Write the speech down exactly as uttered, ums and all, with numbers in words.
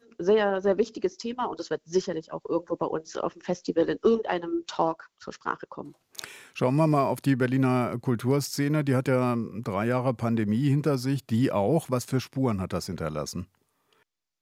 sehr, sehr wichtiges Thema und es wird sicherlich auch irgendwo bei uns auf dem Festival in irgendeinem Talk zur Sprache kommen. Schauen wir mal auf die Berliner Kulturszene. Die hat ja drei Jahre Pandemie hinter sich. Die auch. Was für Spuren hat das hinterlassen?